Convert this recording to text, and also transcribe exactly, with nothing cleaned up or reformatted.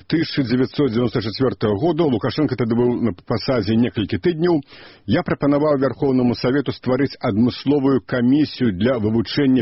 тысяча девятьсот девяносто четвёртого году Лукашенко тады быў на пасадзе некалькі тыдняў. Я прапанаваў Верховнаму Савету стварыць адмысловую камісію для вывучэння